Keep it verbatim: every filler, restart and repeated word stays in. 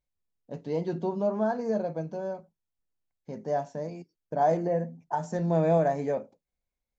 Estoy en YouTube normal y de repente veo G T A seis, tráiler, hace nueve horas y yo.